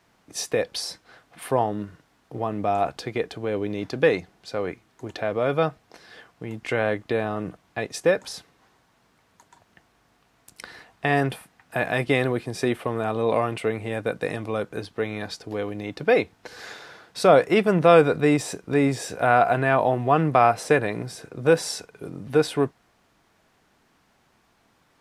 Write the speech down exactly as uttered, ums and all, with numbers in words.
steps from one bar to get to where we need to be. So we, we tab over, we drag down eight steps, and uh, again we can see from our little orange ring here that the envelope is bringing us to where we need to be. So even though that these these uh, are now on one bar settings, this this